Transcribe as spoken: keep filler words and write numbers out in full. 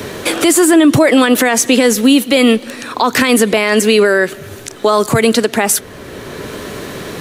This is an important one for us because we've been all kinds of bands. We were, well, according to the press,